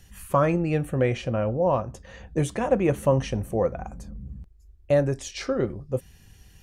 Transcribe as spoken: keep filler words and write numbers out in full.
find the information I want, there's got to be a function for that. And it's true. The